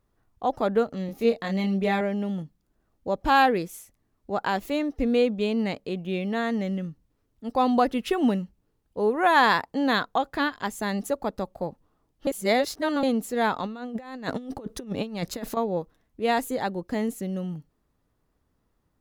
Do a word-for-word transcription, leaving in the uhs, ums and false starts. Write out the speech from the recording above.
ɔkɔdo mfe anan biara no mu, wɔ Paris, wɔ afe mpem abien na aduonu anan mu. Nkɔmbɔtwitwi owura a na ɔka Asante Kɔtɔkɔ sɛɛ no ntra a ɔman Ghana nkotum enya kyɛfa wɔ wiase agokansi no mu.